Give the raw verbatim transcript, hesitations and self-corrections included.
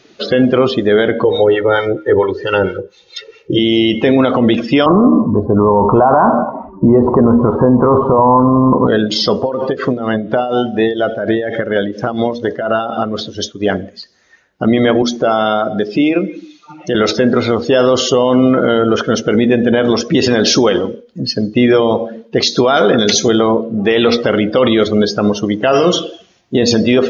centros y de ver cómo iban evolucionando. Y tengo una convicción, desde luego clara, y es que nuestros centros son el soporte fundamental de la tarea que realizamos de cara a nuestros estudiantes. A mí me gusta decir que los centros asociados son eh, los que nos permiten tener los pies en el suelo, en sentido textual, en el suelo de los territorios donde estamos ubicados, y en sentido